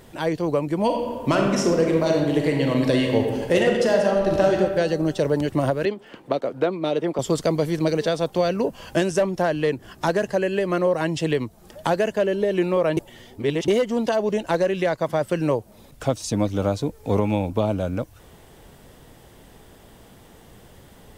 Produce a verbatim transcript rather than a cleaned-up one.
አይቶ ገምግሞ መንግስት ወደ ግንባር እንዲልከኝ ነው የሚጠይቀው እኔ ብቻ ሳይሆን ጥንታዊ ኢትዮጵያ ጀግኖች አርበኞች ማህበርም በቀደም ማለትም ከሶስት ቀን በፊት መግለጫ ሰጥተዋል እንዘምታለን አገር ከሌለ መኖር አንችልም አገር ከሌለ ልኖር አንችልም ይሄ ጁንታ ቡድን አገር ሊያከፋፍል ነው ከፍ ሲሞት ለራሱ ኦሮሞ ባህል አለው